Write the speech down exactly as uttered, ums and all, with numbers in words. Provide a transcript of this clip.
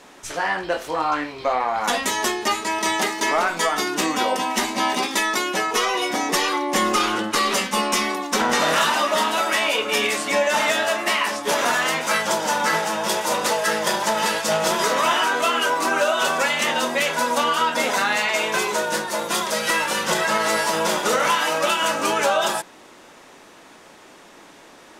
Sand a flying by. Run, run, Rudolph. Out on the reindeers, you know you're the mastermind. Run, run, Rudolph, ran a bit far behind. Run, run, Rudolph.